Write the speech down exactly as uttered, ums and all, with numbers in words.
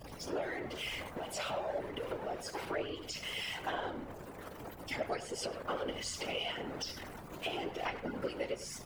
what's learned, what's hard, what's great. Um, her voice is so honest, and and I believe that it's